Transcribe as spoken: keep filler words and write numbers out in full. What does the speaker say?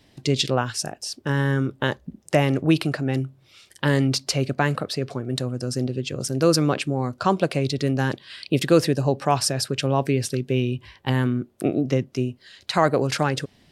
digital assets, um, uh, then we can come in and take a bankruptcy appointment over those individuals. And those are much more complicated in that you have to go through the whole process, which will obviously be, um, the, the target will try to